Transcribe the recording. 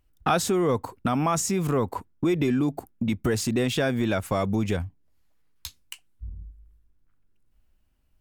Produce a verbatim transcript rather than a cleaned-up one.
Aso Rock na massive rock wey dey look the presidential villa for Abuja.